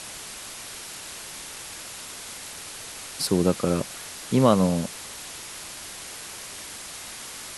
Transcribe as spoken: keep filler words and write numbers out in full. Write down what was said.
そうだから今の